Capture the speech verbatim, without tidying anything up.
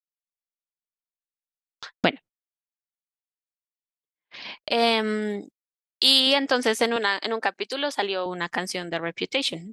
Bueno, em, y entonces en una, en un capítulo salió una canción de Reputation.